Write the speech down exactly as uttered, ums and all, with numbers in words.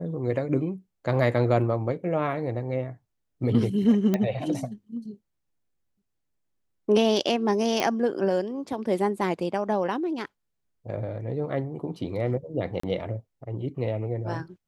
Người ta đứng càng ngày càng gần vào mấy cái loa ấy, người ta nghe mình thì cái này là Nghe em mà nghe âm lượng lớn trong thời gian dài thì đau đầu lắm anh ạ. ờ, nói chung anh cũng chỉ nghe mấy cái nhạc nhẹ nhẹ thôi, anh ít nghe mấy cái đó. Vâng.